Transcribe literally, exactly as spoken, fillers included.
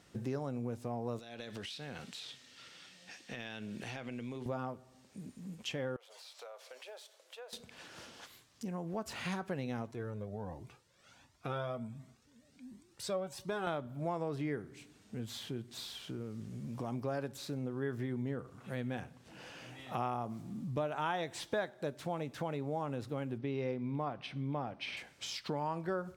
Dealing with all of that ever since, and having to move out chairs and stuff, and just, just, you know, what's happening out there in the world. Um, so it's been a, one of those years. It's, it's. Um, I'm glad it's in the rearview mirror. Amen. Um, but I expect that twenty twenty-one is going to be a much, much stronger,